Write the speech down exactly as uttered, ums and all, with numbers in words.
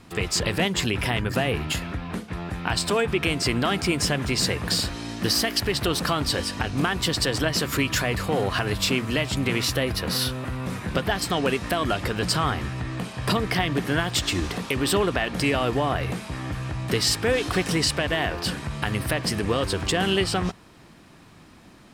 Fitz eventually came of age. Our story begins in nineteen seventy-six. The Sex Pistols concert at Manchester's Leicester Free Trade Hall had achieved legendary status. But that's not what it felt like at the time. Punk came with an attitude. It was all about D I Y. This spirit quickly spread out and infected the worlds of journalism